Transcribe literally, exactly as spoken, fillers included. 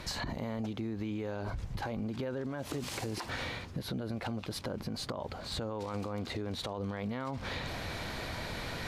and you do the uh, tighten together method, because this one doesn't come with the studs installed. So I'm going to install them right now.